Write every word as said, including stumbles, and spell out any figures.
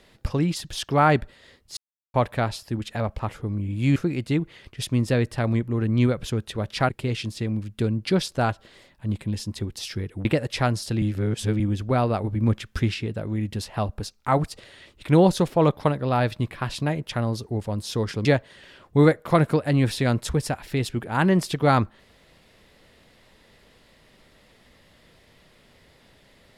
please subscribe to the podcast through whichever platform you use. Free to do just means every time we upload a new episode to our chat notification saying we've done just that, and you can listen to it straight away. You get the chance to leave a review as well. That would be much appreciated. That really does help us out. You can also follow Chronicle Live's Newcastle United channels over on social media. We're at Chronicle N U F C on Twitter, Facebook and Instagram.